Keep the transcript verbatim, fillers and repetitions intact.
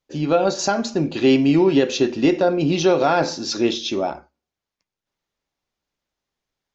Piła w samsnym gremiju je před lětami hižo raz zrěšćiła.